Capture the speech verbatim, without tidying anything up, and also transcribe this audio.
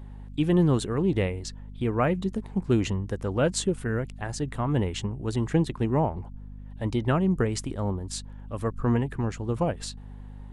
Even in those early days, he arrived at the conclusion that the lead sulfuric acid combination was intrinsically wrong, and did not embrace the elements of a permanent commercial device.